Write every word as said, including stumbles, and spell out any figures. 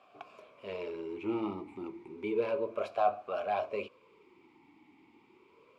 र विवाहको प्रस्ताव राख्दै